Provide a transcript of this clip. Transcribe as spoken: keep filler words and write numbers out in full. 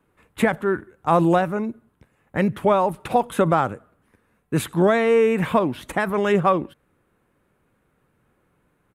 Chapter eleven and twelve talks about it. This great host, heavenly host.